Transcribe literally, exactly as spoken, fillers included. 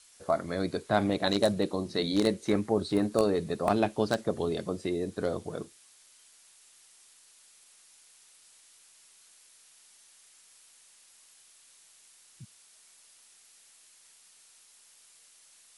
farmeo y todas estas mecánicas de conseguir el cien por ciento de, de todas las cosas que podía conseguir dentro del juego.